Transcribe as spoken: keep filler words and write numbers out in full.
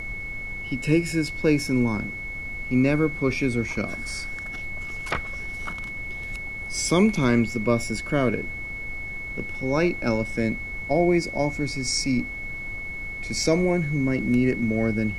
He takes his place in line. He never pushes or shoves. Sometimes the bus is crowded. The polite elephant always offers his seat to someone who might need it more than